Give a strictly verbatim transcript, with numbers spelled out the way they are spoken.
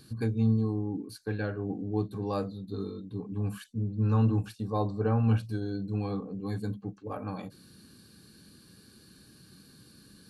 um bocadinho, se calhar, o, o outro lado de, de- de um, fes- não de um festival de verão, mas de, de, uma- de um evento popular, não é?